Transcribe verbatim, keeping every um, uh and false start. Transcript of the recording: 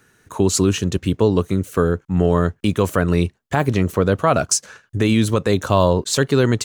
cool solution to people looking for more eco-friendly packaging for their products. They use what they call circular material